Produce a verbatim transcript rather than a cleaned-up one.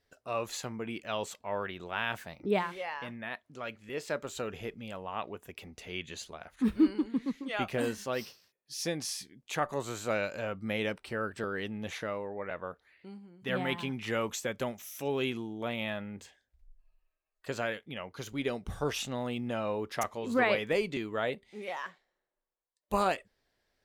of somebody else already laughing. Yeah. Yeah. And that, like, this episode hit me a lot with the contagious laughter. Yeah. Because, like, since Chuckles is a, a made-up character in the show or whatever, mm-hmm. they're yeah. making jokes that don't fully land. Because I, you know, because we don't personally know Chuckles right. the way they do, right? Yeah. But